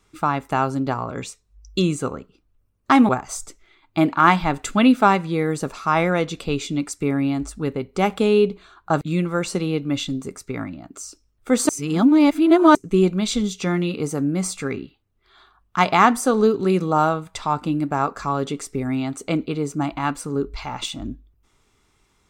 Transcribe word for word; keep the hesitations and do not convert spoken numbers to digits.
five thousand dollars easily. I'm West, and I have twenty-five years of higher education experience with a decade of university admissions experience. For some, the admissions journey is a mystery. I absolutely love talking about college experience, and it is my absolute passion.